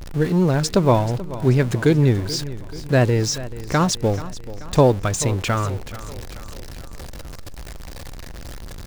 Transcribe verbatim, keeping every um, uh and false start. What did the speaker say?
Written last of all, we have the good news, that is, Gospel, told by Saint John.